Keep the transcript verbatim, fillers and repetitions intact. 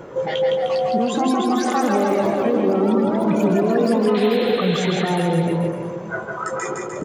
Dos años más tarde, Edwin decidió ir a vivir con su padre.